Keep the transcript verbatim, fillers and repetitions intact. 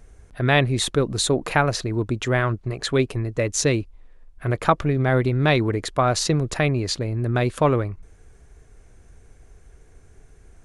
A man who spilt the salt callously would be drowned next week in the Dead Sea, and a couple who married in May would expire simultaneously in the May following.